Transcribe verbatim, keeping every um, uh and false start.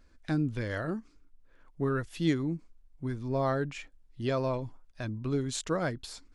And there were a few with large yellow and blue stripes.